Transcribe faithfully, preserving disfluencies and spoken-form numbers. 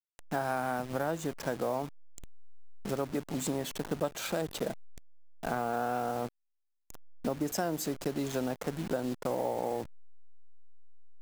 A w razie czego zrobię później jeszcze chyba trzecie. A no obiecałem sobie kiedyś, że na Kediben to